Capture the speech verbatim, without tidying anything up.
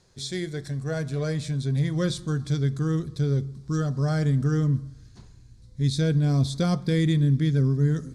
Received the congratulations, and he whispered to the group, to the bride and groom, he said, now stop dating and be the